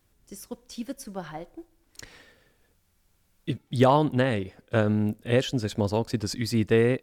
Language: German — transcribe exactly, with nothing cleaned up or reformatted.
Disruptive zu behalten? Ja und nein. Ähm, erstens war es mal so, dass unsere Idee